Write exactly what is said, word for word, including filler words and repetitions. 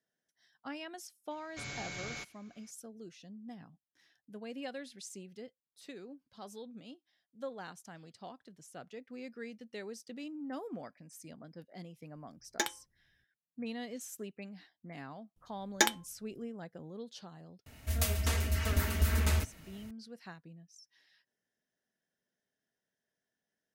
I am as far as ever from a solution now. The way the others received it, too, puzzled me. The last time we talked of the subject, we agreed that there was to be no more concealment of anything amongst us. Mina is sleeping now, calmly and sweetly like a little child. Her lips beams with happiness.